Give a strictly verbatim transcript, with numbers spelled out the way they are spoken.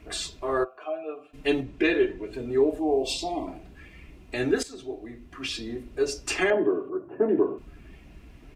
are kind of embedded within the overall sound. And this is what we perceive as timbre or timbre.